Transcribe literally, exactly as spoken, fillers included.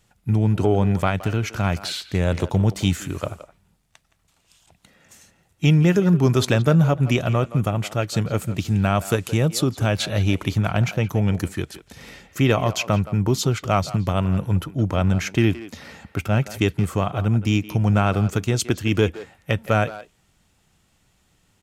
Nun drohen weitere Streiks der Lokomotivführer. In mehreren Bundesländern haben die erneuten Warnstreiks im öffentlichen Nahverkehr zu teils erheblichen Einschränkungen geführt. Vielerorts standen Busse, Straßenbahnen und U-Bahnen still. Bestreikt werden vor allem die kommunalen Verkehrsbetriebe, etwa